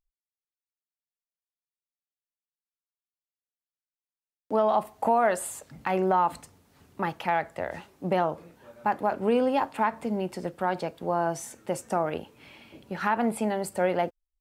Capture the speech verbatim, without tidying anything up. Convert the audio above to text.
Well, of course, I loved my character, Bill. But what really attracted me to the project was the story. You haven't seen a story like